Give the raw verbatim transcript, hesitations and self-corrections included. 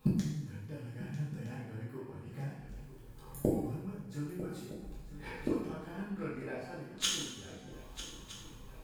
घण्टालागाएर तयार गरेको भनिका घरमा जमेपछि थकान र निराशाले